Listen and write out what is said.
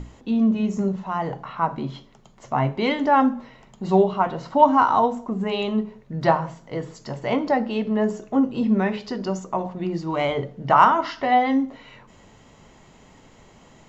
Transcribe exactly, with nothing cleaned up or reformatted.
In diesem Fall habe ich zwei Bilder. So hat es vorher ausgesehen. Das ist das Endergebnis und ich möchte das auch visuell darstellen.